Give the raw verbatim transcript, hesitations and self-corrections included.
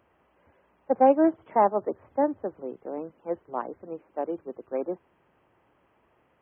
Pythagoras traveled extensively during his life, and he studied with the greatest